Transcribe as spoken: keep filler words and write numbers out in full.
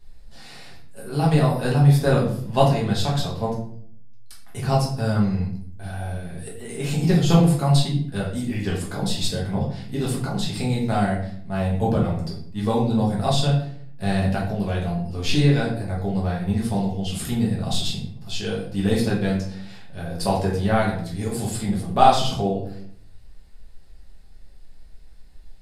Laat me, al, laat me vertellen wat er in mijn zak zat. Want ik had... Um, uh, ik ging iedere zomervakantie, uh, iedere vakantie sterker nog, iedere vakantie ging ik naar mijn opa en oma toe. Die woonden nog in Assen en daar konden wij dan logeren en daar konden wij in ieder geval nog onze vrienden in Assen zien. Als je die leeftijd bent, uh, twaalf, dertien jaar, dan heb je natuurlijk heel veel vrienden van basisschool.